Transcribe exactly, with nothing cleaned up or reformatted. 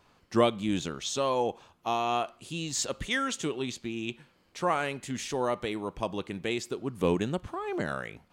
drug user. So uh, he appears to at least be trying to shore up a Republican base that would vote in the primary.